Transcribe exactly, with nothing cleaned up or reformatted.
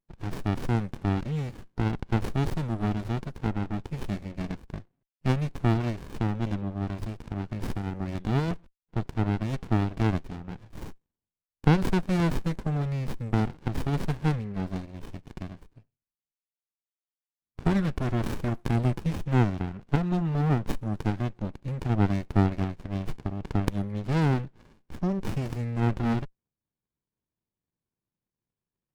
اساساً تاریخ بر اساس مبارزات تبابتی شکل گرفته، یعنی تاریخ شامل مبارزه طبقه سرمایه‌دار و طبقه کارگر جامعه. فلسفه اصلی کمونیسم بر اساس همین نظریه شکل گرفته. کاری به درستی و غلطیش ندارم، اما مارکس معتقد بود این طبقه کارگر که بهش پرولتاریا میگن چون چیزی نداره